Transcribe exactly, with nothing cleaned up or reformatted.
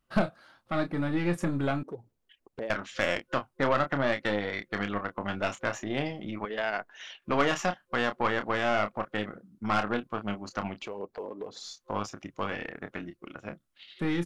para que no llegues en blanco. Perfecto. Qué bueno que me, que, que me lo recomendaste así, ¿eh? Y voy a, lo voy a hacer. Voy a, voy a, voy a, porque Marvel, pues me gusta mucho todos los, todo ese tipo de, de películas, ¿eh? Sí,